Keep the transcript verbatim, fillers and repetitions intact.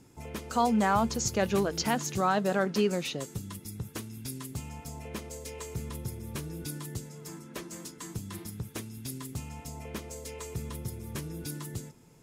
Call now to schedule a test drive at our dealership.